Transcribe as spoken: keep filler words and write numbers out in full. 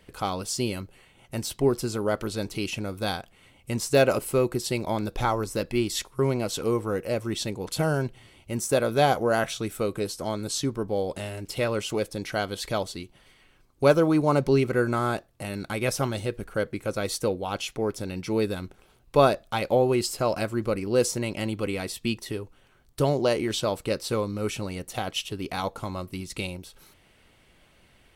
the Coliseum, and sports is a representation of that. Instead of focusing on the powers that be screwing us over at every single turn, instead of that, we're actually focused on the Super Bowl and Taylor Swift and Travis Kelce. Whether we want to believe it or not, and I guess I'm a hypocrite because I still watch sports and enjoy them, but I always tell everybody listening, anybody I speak to, don't let yourself get so emotionally attached to the outcome of these games.